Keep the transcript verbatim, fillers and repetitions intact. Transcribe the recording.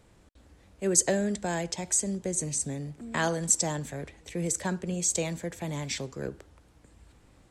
It was owned by Texan businessman mm. Allen Stanford through his company Stanford Financial Group.